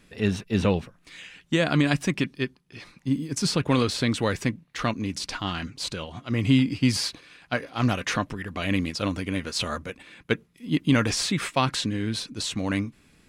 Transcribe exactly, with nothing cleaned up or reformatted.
is is over. Yeah, I mean, I think it, it it's just like one of those things where I think Trump needs time still. I mean, he he's I, I'm not a Trump reader by any means. I don't think any of us are. But but you, you know, to see Fox News this morning